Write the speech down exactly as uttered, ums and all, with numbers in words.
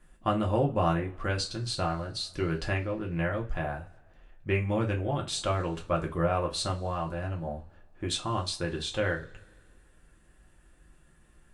On the whole body pressed in silence through a tangled and narrow path, being more than once startled by the growl of some wild animal whose haunts they disturbed.